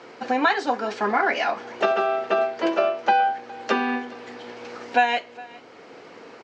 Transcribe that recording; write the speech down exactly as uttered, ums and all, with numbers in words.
We might as well go for Mario. But